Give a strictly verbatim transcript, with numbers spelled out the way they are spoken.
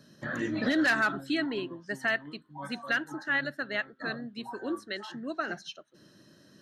Rinder haben vier Mägen, weshalb sie Pflanzenteile verwerten können, die für uns Menschen nur Ballaststoffe sind.